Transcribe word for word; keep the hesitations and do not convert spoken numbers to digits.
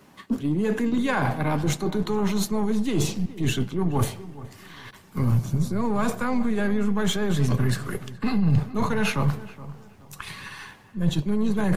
Привет, Илья. Рада, что ты тоже снова здесь, пишет Любовь. Вот. У вас там, я вижу, большая жизнь происходит. Ну, хорошо. Значит, ну не знаю,